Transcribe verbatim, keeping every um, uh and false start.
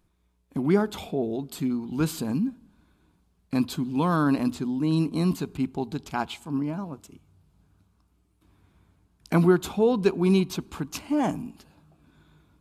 And we are told to listen and to learn and to lean into people detached from reality. And we're told that we need to pretend